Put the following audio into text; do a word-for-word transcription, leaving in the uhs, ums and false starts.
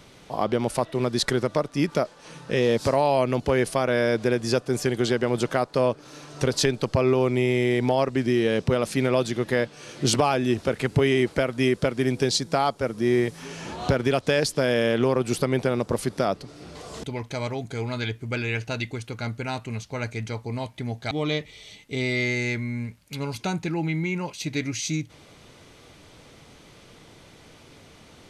Abbiamo fatto una discreta partita, eh, però non puoi fare delle disattenzioni così. Abbiamo giocato trecento palloni morbidi e poi alla fine è logico che sbagli, perché poi perdi, perdi l'intensità, perdi, perdi la testa, e loro giustamente ne hanno approfittato. Volcavaron, che è una delle più belle realtà di questo campionato, una squadra che gioca un ottimo calcio, e nonostante l'uomo in meno siete riusciti